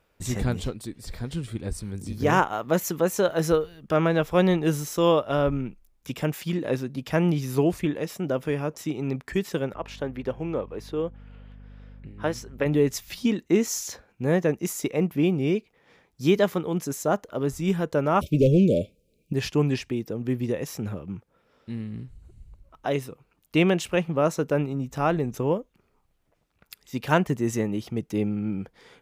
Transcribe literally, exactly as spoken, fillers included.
Sie kann, schon, sie, sie kann schon viel essen, wenn sie will. Ja, weißt du, weißt du, also bei meiner Freundin ist es so, ähm, die kann viel, also die kann nicht so viel essen, dafür hat sie in einem kürzeren Abstand wieder Hunger, weißt du? Mhm. Heißt, wenn du jetzt viel isst, ne, dann isst sie endwenig, jeder von uns ist satt, aber sie hat danach wieder Hunger, eine Stunde später und will wieder Essen haben. Mhm. Also, dementsprechend war es halt dann in Italien so, sie kannte das ja nicht mit dem